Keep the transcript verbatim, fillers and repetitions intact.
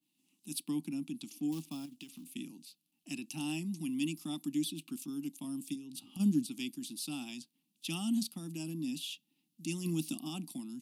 That's broken up into four or five different fields. At a time when many crop producers prefer to farm fields hundreds of acres in size, John has carved out a niche dealing with the odd corners